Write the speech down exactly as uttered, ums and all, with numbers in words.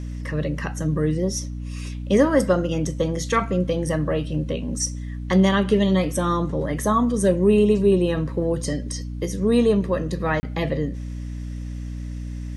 covered in cuts and bruises. He's always bumping into things, dropping things and breaking things. And then I've given an example. Examples are really, really important. It's really important to provide evidence.